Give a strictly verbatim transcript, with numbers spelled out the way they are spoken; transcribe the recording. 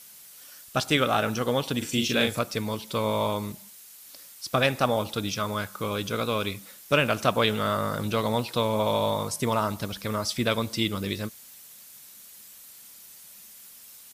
Particolare, è un gioco molto difficile, Difficile. infatti è molto... spaventa molto, diciamo, ecco, i giocatori, però in realtà poi è, una- è un gioco molto stimolante perché è una sfida continua, devi sempre